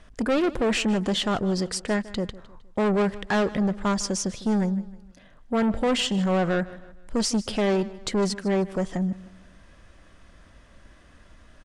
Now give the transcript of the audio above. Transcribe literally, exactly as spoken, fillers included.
The greater portion of the shot was extracted or worked out in the process of healing. One portion, however, Pussy carried to his grave with him.